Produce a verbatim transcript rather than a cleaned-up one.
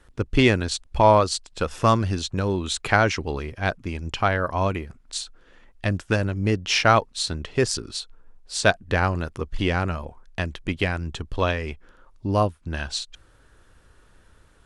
The pianist paused to thumb his nose casually at the entire audience, and then amid shouts and hisses, sat down at the piano and began to play Love Nest.